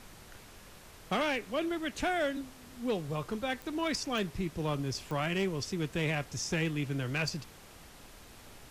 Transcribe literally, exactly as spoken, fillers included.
All right, when we return, we'll welcome back the Moist Line people on this Friday. We'll see what they have to say, leaving their message.